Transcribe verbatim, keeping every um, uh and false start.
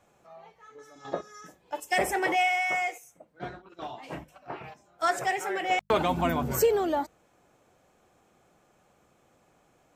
お疲れ様です。お疲れ様です。頑張ります。シノラ。